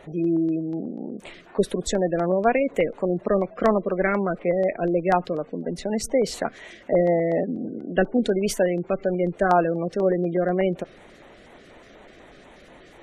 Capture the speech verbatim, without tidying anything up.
di costruzione della nuova rete con un cronoprogramma che è allegato alla convenzione stessa. Eh, dal punto di vista dell'impatto ambientale un notevole miglioramento